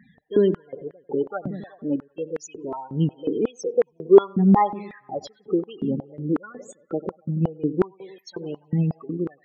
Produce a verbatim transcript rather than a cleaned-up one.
tươi vào thứ bảy cuối tuần. Ngày đầu tiên tôi sẽ có nghỉ lễ dỗ tổ Hùng Vương năm nay. Chúc quý vị lần nữa sẽ có thật nhiều niềm vui trong ngày hôm nay cũng như là